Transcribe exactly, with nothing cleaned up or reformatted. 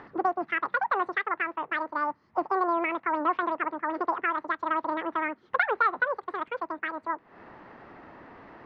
debates topics. I think the most intractable problem for Biden today is in the new Monmouth polling, no friend of Republican polling. I think they apologize to Jack Ciattarelli for getting that one so wrong. But that one says that seventy-six percent of the country thinks Biden's too old.